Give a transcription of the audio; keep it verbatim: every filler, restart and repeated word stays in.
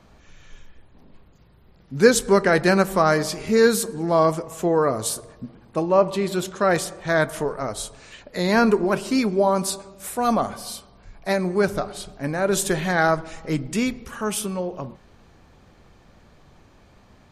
This book identifies his love for us, the love Jesus Christ had for us, and what he wants from us and with us, and that is to have a deep personal